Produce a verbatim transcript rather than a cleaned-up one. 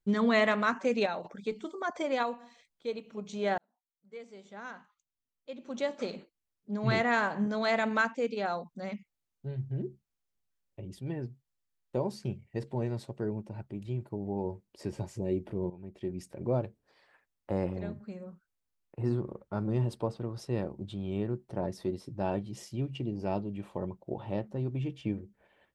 não era material, porque tudo material que ele podia desejar, ele podia ter. Não Sim. era, não era material, né? Uhum. É isso mesmo. Então, sim, respondendo a sua pergunta rapidinho, que eu vou precisar sair para uma entrevista agora, é, Tranquilo. resu- a minha resposta para você é: o dinheiro traz felicidade se utilizado de forma correta e objetiva.